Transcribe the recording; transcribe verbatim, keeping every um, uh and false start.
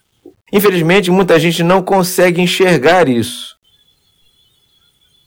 Infelizmente, muita gente não consegue enxergar isso.